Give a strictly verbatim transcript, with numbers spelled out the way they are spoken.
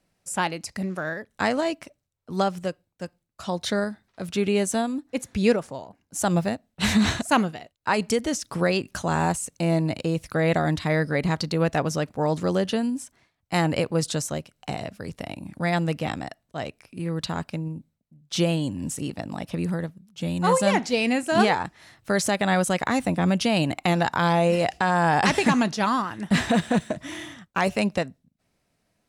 decided to convert. I like love the the culture of Judaism. It's beautiful. Some of it. Some of it. I did this great class in eighth grade. Our entire grade had to do it. That was like world religions. And it was just like everything. Ran the gamut. Like you were talking Jains even. Like, have you heard of Jainism? Oh, yeah, Jainism. Yeah. For a second, I was like, I think I'm a Jain. And I... Uh, I think I'm a John. I think that